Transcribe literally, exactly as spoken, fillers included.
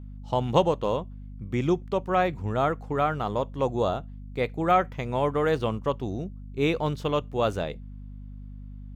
সম্ভৱতঃ বিলুপ্তপ্ৰায় ঘোঁৰাৰ খুৰাৰ নালত লগোৱা কেঁকোৰাৰ ঠেঙৰ দৰে যন্ত্ৰটোও এই অঞ্চলত পোৱা যায়।